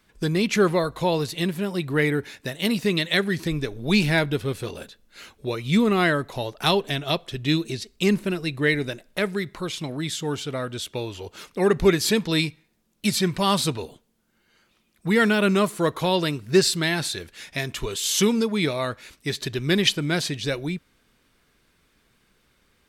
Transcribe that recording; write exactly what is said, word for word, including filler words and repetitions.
The nature of our call is infinitely greater than anything and everything that we have to fulfill it. What you and I are called out and up to do is infinitely greater than every personal resource at our disposal. Or to put it simply, it's impossible. We are not enough for a calling this massive, and to assume that we are is to diminish the message that we